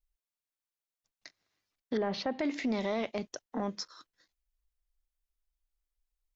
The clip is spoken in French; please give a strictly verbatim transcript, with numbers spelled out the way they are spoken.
La chapelle funéraire est entre